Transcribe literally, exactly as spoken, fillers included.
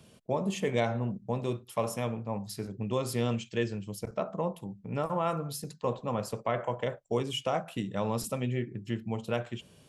Quando chegar, num, quando eu falo assim, ah, então, você com doze anos, treze anos, você está pronto? Não, ah, não me sinto pronto. Não, mas seu pai, qualquer coisa, está aqui. É um lance também de, de mostrar que